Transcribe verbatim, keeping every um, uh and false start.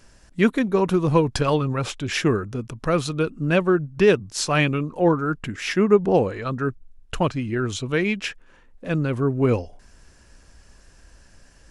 You can go to the hotel and rest assured that the president never did sign an order to shoot a boy under twenty years of age, and never will.